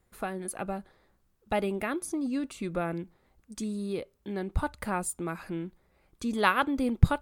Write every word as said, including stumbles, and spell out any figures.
gefallen ist, aber bei den ganzen YouTubern, die einen Podcast machen, die laden den Podcast